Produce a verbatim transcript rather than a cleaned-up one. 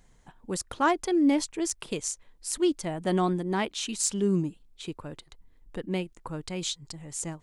Was Clytemnestra's kiss sweeter than on the night she slew me, she quoted, but made the quotation to herself.